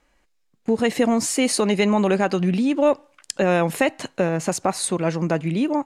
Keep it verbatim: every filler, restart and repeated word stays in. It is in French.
Pour référencer son événement dans le cadre du livre, euh, en fait, euh, ça se passe sur l'agenda du livre.